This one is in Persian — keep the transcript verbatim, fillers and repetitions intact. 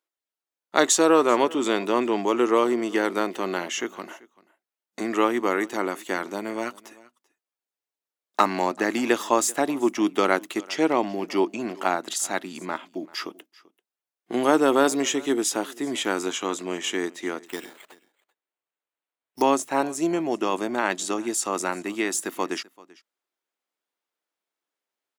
اکثر آدما تو زندان دنبال راهی میگردن تا نشه کنن. این راهی برای تلف کردن وقته. اما دلیل خاصتری وجود دارد که چرا موجو اینقدر سریع محبوب شد. اونقدر عوض میشه که به سختی میشه ازش آزمایش اعتیاد گرفت. باز تنظیم مداوم اجزای سازنده استفاده شده